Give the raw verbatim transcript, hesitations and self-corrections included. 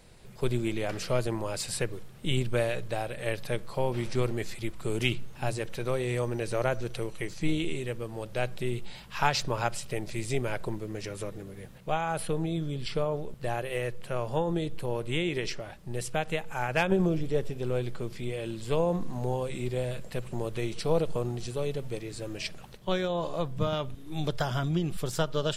خودی ویلیام شاه از مؤسسه بود. ایر در ارتکاب جرم فریبکاری از ابتدای ایام نظارت و توقیفی ایر به مدت هشت ماه حبس تنفیذی محکوم به مجازات نمودیم و سومی ویلشاه در اتهام تادیه رشوه نسبت عدم موجودیت دلایل کافی الزام ما ایر طبق ماده چهار قانون جزایی را بریزه میشناد. آیا به متهمین فرصت داده